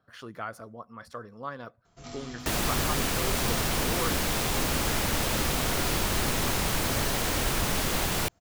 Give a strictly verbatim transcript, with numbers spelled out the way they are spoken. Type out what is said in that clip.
actually guys I want in my starting lineup. When you're thinking about how to build